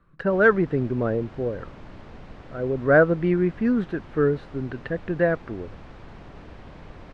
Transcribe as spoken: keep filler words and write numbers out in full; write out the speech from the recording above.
tell everything to my employer. I would rather be refused at first than detected afterward.